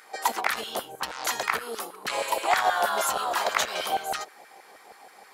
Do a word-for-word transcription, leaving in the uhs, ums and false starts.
To the beat, to the groove. Let me see you on the dress.